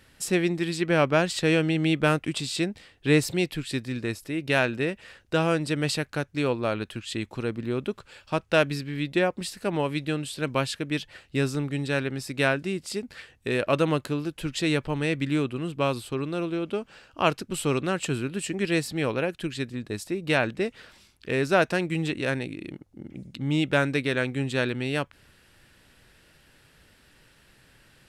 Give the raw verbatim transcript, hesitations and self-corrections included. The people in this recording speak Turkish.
Sevindirici bir haber, Xiaomi Mi Band üç için resmi Türkçe dil desteği geldi. Daha önce meşakkatli yollarla Türkçeyi kurabiliyorduk. Hatta biz bir video yapmıştık ama o videonun üstüne başka bir yazılım güncellemesi geldiği için e, adam akıllı Türkçe yapamayabiliyordunuz. Bazı sorunlar oluyordu. Artık bu sorunlar çözüldü çünkü resmi olarak Türkçe dil desteği geldi. E, zaten günce yani Mi Band'e gelen güncellemeyi yap.